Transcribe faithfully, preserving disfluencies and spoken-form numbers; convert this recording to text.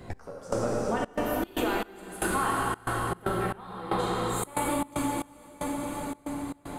clip somebody. One of the fleet drivers was caught with their knowledge, setting